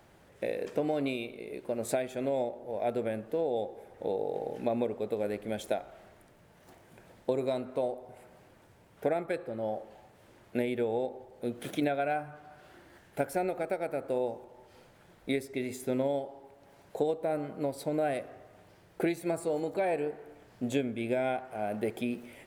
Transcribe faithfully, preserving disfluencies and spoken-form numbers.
共にこの最初のアドベントを守ることができました。オルガンとトランペットの音色を聴きながら、たくさんの方々とイエス・キリストの降誕の備え、クリスマスを迎える準備ができ、